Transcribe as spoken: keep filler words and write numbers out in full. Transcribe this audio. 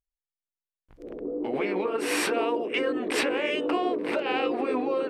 We were so entangled that we would